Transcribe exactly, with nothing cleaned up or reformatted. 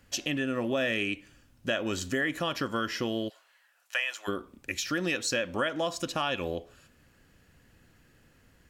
ended in a way that was very controversial. Fans were extremely upset. Bret lost the title.